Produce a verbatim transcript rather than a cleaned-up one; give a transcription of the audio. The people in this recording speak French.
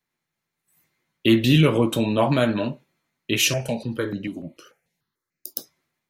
Et Bill retombe normalement et chante en compagnie du groupe.